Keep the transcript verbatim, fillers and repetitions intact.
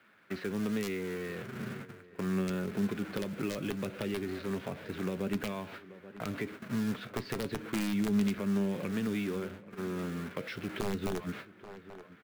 Secondo me, con comunque tutte la, la, le battaglie che si sono fatte sulla parità, anche mh, su queste cose qui gli uomini fanno, almeno io, eh, eh, faccio tutto da solo.